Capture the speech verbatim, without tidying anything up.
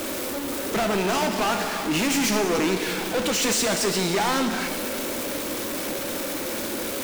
Práve naopak, Ježiš hovorí, otočte si, ak chcete, Ján